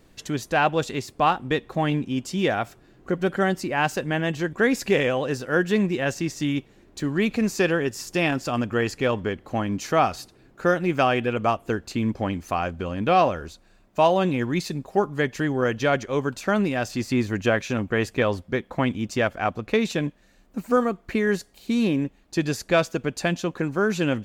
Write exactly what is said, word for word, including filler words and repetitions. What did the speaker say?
to establish a spot Bitcoin E T F, cryptocurrency asset manager Grayscale is urging the S E C to reconsider its stance on the Grayscale Bitcoin Trust, currently valued at about thirteen point five billion dollars. Following a recent court victory where a judge overturned the S E C's rejection of Grayscale's Bitcoin E T F application, the firm appears keen to discuss the potential conversion of